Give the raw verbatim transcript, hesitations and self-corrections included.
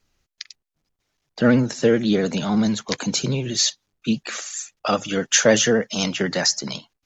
During the third year, the omens will continue to speak of your treasure and your destiny.